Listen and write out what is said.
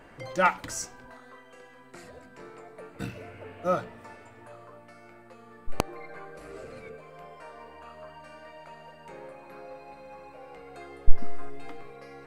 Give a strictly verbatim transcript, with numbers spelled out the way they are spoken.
Ducks. Ugh.